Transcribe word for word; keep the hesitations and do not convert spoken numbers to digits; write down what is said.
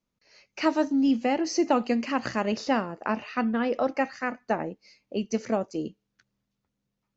Cafodd nifer o swyddogion carchar eu lladd a rhannau o'r garchardai eu difrodi.